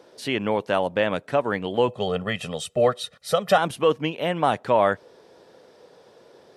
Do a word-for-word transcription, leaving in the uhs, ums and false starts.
C N North Alabama, covering local and regional sports, sometimes both me and my car